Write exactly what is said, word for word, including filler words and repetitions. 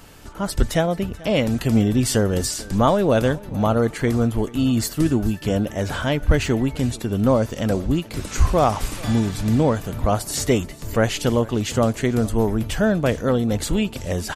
hospitality, and community service. Maui weather. Moderate trade winds will ease through the weekend as high pressure weakens to the north and a weak trough moves north across the state. Fresh to locally strong trade winds will return by early next week as